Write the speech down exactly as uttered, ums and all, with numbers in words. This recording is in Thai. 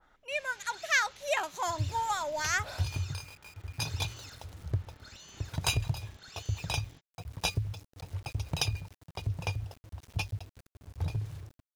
นี่มึงเอาเท้าเขี่ยของกูเหรอวะ